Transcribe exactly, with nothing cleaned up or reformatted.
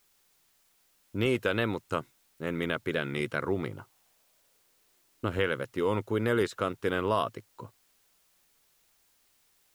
Niitä ne, mutta en minä pidä niitä rumina. No helvetti on kuin neliskanttinen laatikko.